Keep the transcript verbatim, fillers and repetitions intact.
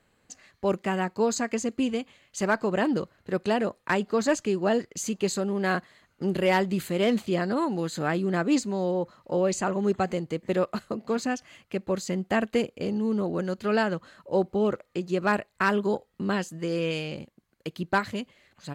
por cada cosa que se pide se va cobrando. Pero claro, hay cosas que igual sí que son una real diferencia, ¿no? Pues hay un abismo o, o es algo muy patente, pero cosas que por sentarte en uno o en otro lado o por llevar algo más de equipaje, pues